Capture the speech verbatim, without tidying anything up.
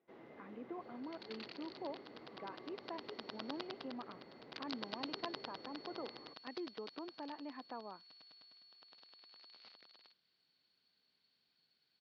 ᱟᱞᱮ ᱫᱚ ᱟᱢᱟᱜ ᱟᱹᱭᱠᱟᱹᱣ ᱠᱚ ᱜᱟᱹᱦᱤᱨ ᱥᱟᱹᱦᱤᱡ ᱜᱚᱱᱚᱝ ᱞᱮ ᱮᱢᱟᱜᱼᱟ ᱟᱨ ᱱᱚᱶᱟ ᱞᱮᱠᱟᱱ ᱥᱟᱛᱟᱢ ᱠᱚᱫᱚ ᱟᱹᱰᱤ ᱡᱚᱛᱚᱱ ᱥᱟᱞᱟᱜ ᱞᱮ ᱦᱟᱛᱟᱣᱟ ᱾